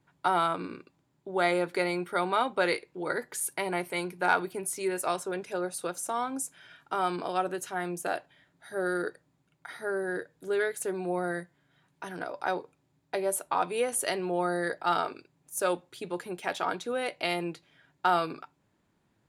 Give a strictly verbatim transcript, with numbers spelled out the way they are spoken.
um, way of getting promo, but it works. And I think that we can see this also in Taylor Swift songs. Um, a lot of the times that her her lyrics are more, I don't know, I, I guess obvious and more um, so people can catch on to it. And um,